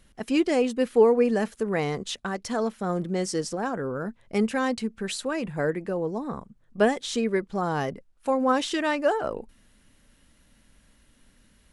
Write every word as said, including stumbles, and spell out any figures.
A few days before we left the ranch, I telephoned Missus Louderer and tried to persuade her to go along, but she replied, "For why should I go?"